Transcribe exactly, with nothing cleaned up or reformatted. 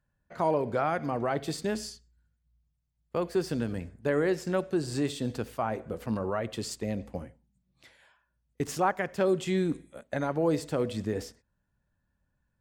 Call, O God, my righteousness. Folks, listen to me. There is no position to fight but from a righteous standpoint. It's like I told you, and I've always told you this.